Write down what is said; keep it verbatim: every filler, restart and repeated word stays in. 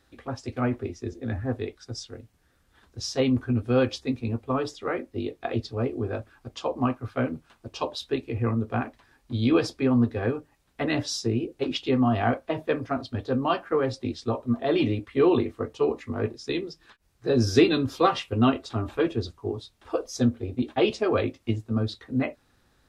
plastic eyepieces in a heavy accessory. The same converged thinking applies throughout the eight oh eight with a, a top microphone, a top speaker here on the back, U S B on the go, N F C, H D M I out, F M transmitter, micro S D slot, and L E D purely for a torch mode, it seems. There's xenon flash for nighttime photos, of course. Put simply, the eight oh eight is the most connected.